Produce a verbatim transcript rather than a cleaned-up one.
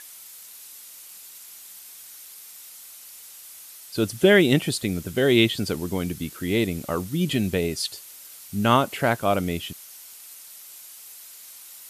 So it's very interesting that the variations that we're going to be creating are region-based, not track automation.